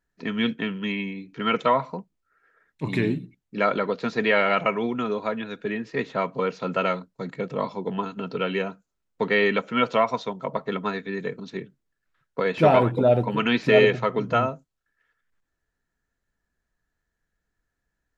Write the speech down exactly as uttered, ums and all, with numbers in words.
en mi, en mi primer trabajo Ok. y, y la, la cuestión sería agarrar uno o dos años de experiencia y ya poder saltar a cualquier trabajo con más naturalidad. Porque los primeros trabajos son capaz que los más difíciles de conseguir. Pues yo Claro, como, claro, como no claro hice que te entiendo. facultad,